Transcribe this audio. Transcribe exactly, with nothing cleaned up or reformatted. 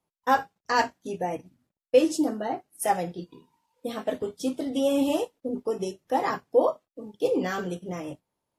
अब आपकी बारी, पेज नंबर सेवेंटी टू। यहाँ पर कुछ चित्र दिए हैं, उनको देखकर आपको उनके नाम लिखना है।